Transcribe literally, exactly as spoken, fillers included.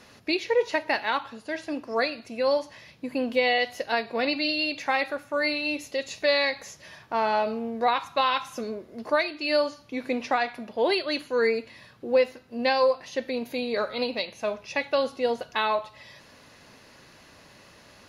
be sure to check that out because there's some great deals. You can get uh, Gwenny B, Try for Free, Stitch Fix, um, Roxbox, some great deals you can try completely free with no shipping fee or anything. So check those deals out.